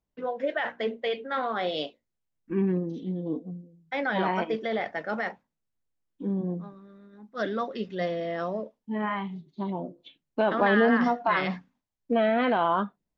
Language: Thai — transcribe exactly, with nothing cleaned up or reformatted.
วงที่แบบติดติดหน่อยอืมอืมอืมไม่หน่อยใช่หรอกก็ติดเลยแหละแต่ก็แบบอือ๋อมเปิดโลกอีกแล้วใช่ใช่แบบแล้ววัยรุ่นน้าล่ะไหนชอบฟังน้าเหรอ